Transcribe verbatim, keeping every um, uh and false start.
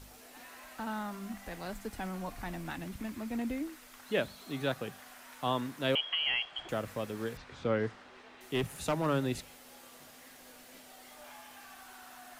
Um, they let us determine what kind of management we're going to do? Yeah, exactly. Um, they stratify the risk. So if someone only...